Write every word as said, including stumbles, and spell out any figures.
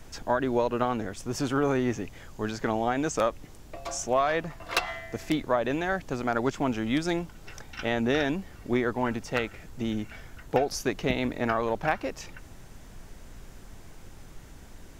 It's already welded on there, so this is really easy. We're just going to line this up, slide the feet right in there, doesn't matter which ones you're using, and then we are going to take the bolts that came in our little packet,